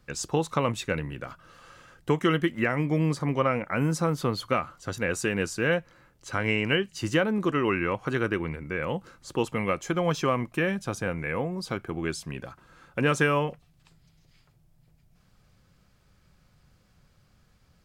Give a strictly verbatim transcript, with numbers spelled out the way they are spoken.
스포츠 칼럼 시간입니다. 도쿄올림픽 양궁 삼관왕 안산 선수가 자신의 에스엔에스에 장애인을 지지하는 글을 올려 화제가 되고 있는데요. 스포츠평론가 최동원 씨와 함께 자세한 내용 살펴보겠습니다. 안녕하세요.